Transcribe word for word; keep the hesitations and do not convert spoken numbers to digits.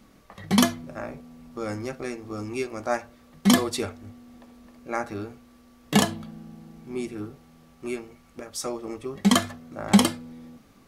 Đấy, vừa nhấc lên vừa nghiêng ngón tay, tô trưởng, la thứ, mi thứ, nghiêng bẹp sâu xuống một chút. Đấy.